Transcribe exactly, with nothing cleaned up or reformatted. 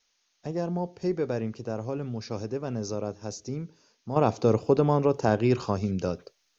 اگر ما پی ببریم که در حال مشاهده و نظارت هستیم، ما رفتار خودمان را تغییر خواهیم داد.